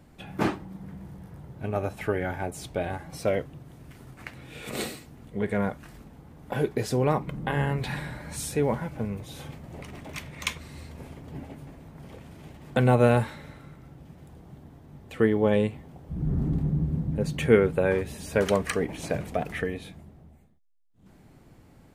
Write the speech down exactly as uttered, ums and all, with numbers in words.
another three I had spare. So we're gonna hook this all up and see what happens. Another three-way, there's two of those, so one for each set of batteries.